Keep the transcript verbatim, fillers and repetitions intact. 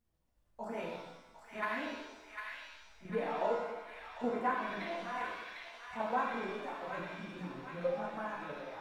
โอเคงั้นเดี๋ยวครูไปจ้างคนให้คำว่าครูรู้จัก โอ เอ็น พี อยู่เยอะมากๆเลย